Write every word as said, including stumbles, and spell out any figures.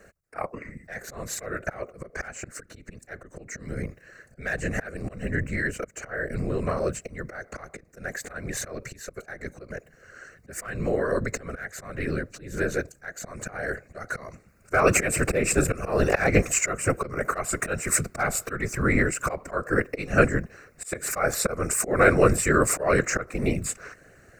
Exxon started out of a passion for keeping agriculture moving. Imagine having one hundred years of tire and wheel knowledge in your back pocket the next time you sell a piece of ag equipment. To find more or become an Axon dealer, please visit axon tire dot com. Valley Transportation has been hauling ag and construction equipment across the country for the past thirty-three years. Call Parker at eight hundred, six five seven, four nine one zero for all your trucking needs.